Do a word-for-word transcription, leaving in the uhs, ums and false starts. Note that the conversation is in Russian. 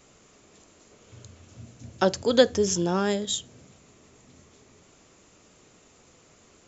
откуда ты знаешь